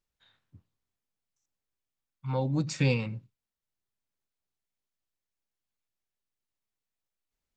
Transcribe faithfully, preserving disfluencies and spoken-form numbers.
موجود فين؟